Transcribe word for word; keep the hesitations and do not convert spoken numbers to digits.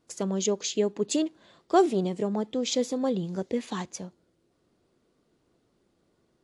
Să mă joc și eu puțin, că vine vreo mătușă să mă lingă pe față.